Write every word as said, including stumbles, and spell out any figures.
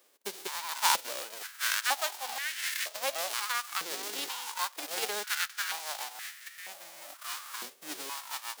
Computer.